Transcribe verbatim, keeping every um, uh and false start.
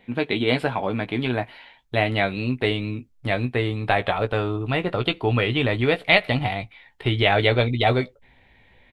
phát triển dự án xã hội mà kiểu như là là nhận tiền nhận tiền tài trợ từ mấy cái tổ chức của Mỹ như là u ét ét chẳng hạn. Thì dạo dạo gần dạo gần